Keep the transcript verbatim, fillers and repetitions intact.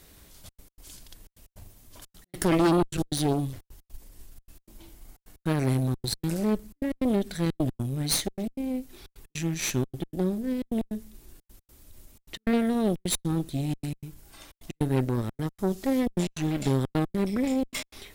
Recolhemos mais um. Par les monts et les plaines traînons et souriez, je chante dans les nœuds. Tout le long du sentier, je vais boire à la fontaine, je dors dans les blés,